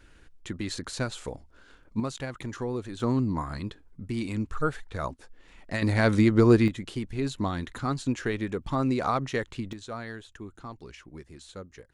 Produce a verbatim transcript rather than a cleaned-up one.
To be successful, must have control of his own mind, be in perfect health, and have the ability to keep his mind concentrated upon the object he desires to accomplish with his subject.